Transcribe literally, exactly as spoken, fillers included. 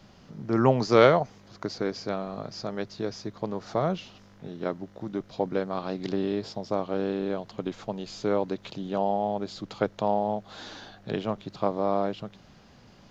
de longues heures, parce que c'est c'est un, c'est un métier assez chronophage. Et il y a beaucoup de problèmes à régler sans arrêt entre les fournisseurs, des clients, des sous-traitants, et les gens qui travaillent, les gens qui